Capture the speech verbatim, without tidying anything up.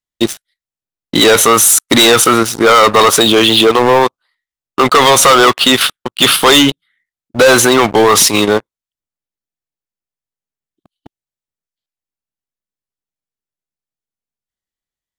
E essas crianças e adolescentes de hoje em dia não vão, nunca vão saber o que, o que foi desenho bom assim, né?